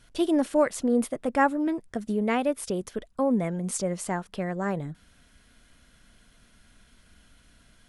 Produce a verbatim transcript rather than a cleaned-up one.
Taking the forts means that the government of the United States would own them instead of South Carolina.